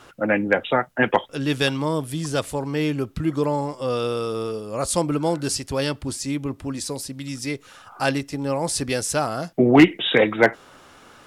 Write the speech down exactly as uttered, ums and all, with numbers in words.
un anniversaire important. L'événement vise à former le plus grand euh, rassemblement de citoyens possible pour les sensibiliser à l'itinérance, c'est bien ça, hein? Oui, c'est exact.